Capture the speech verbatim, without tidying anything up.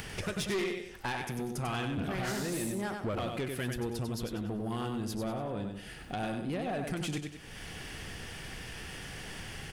country act of all time, apparently. And yep. well, our good friends Will Thomas went number one as well. And um, yeah, country.